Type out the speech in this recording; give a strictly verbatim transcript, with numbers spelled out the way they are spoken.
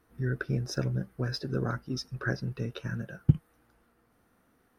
European settlement west of the Rockies in present-day Canada.